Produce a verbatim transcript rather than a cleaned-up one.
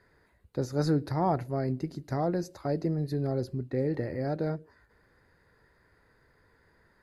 Das Resultat war ein digitales, dreidimensionales Modell der Erde.